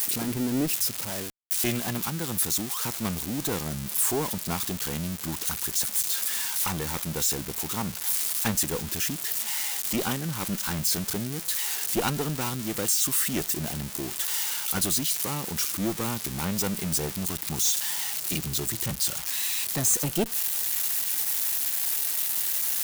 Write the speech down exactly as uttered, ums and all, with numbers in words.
Kleinkinder nicht zuteil. In einem anderen Versuch hat man Ruderern vor und nach dem Training Blut abgezapft. Alle hatten dasselbe Programm. Einziger Unterschied: Die einen haben einzeln trainiert, die anderen waren jeweils zu viert in einem Boot, also sichtbar und spürbar gemeinsam im selben Rhythmus, ebenso wie Tänzer. Das Ergebnis